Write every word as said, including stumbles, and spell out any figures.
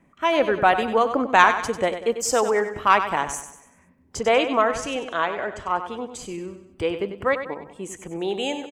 Hi everybody, welcome back to the It's So Weird podcast. Today, Marcy and I are talking to David Britton. He's a comedian,